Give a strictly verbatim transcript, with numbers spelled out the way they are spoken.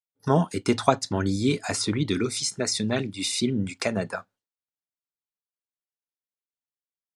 Son développement est étroitement lié à celui de l'Office national du film du Canada.